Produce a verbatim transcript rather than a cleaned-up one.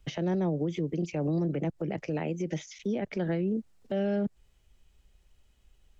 عشان انا وجوزي وبنتي عموما بناكل اكل عادي، بس في اكل غريب آه